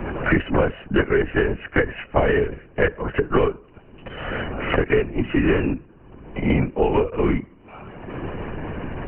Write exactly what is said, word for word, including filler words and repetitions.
Christmas decorations catch fire at Orchard Road. Second incident in over a week.